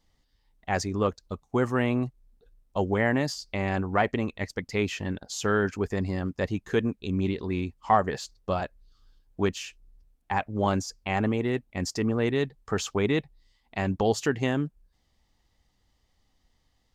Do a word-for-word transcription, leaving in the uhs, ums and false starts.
As he looked, a quivering awareness and ripening expectation surged within him that he couldn't immediately harvest, but which at once animated and stimulated, persuaded, and bolstered him